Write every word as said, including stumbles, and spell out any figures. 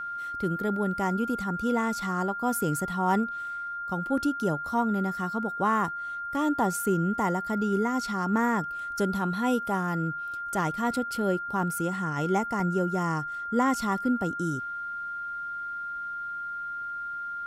ถึงกระบวนการยุติธรรมที่ล่าช้าแล้วก็เสียงสะท้อนของผู้ที่เกี่ยวข้องเนี่ยนะคะเขาบอกว่าการตัดสินแต่ละคดีล่าช้ามากจนทำให้การจ่ายค่าชดเชยความเสียหายและการเยียวยาล่าช้าขึ้นไปอีก